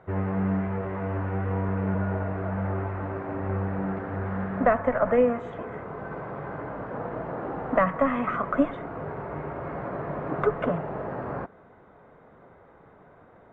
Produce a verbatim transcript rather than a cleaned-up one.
بعت القضية يا شريف؟ بعتها يا حقير؟ انتوا كام؟